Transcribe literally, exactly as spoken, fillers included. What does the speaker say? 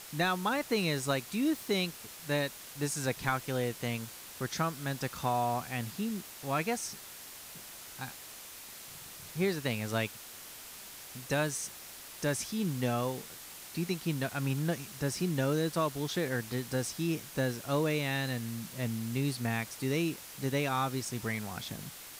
Now, my thing is, like, do you think that this is a calculated thing where Trump meant to call and he, well, I guess, uh, here's the thing is, like, does, does he know, do you think he know, I mean, no, does he know that it's all bullshit, or do, does he, does O A N and, and Newsmax, do they, do they obviously brainwash him?